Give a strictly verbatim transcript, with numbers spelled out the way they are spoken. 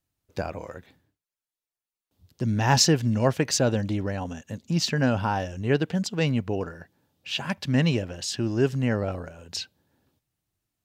dot org. The massive Norfolk Southern derailment in eastern Ohio near the Pennsylvania border shocked many of us who live near railroads.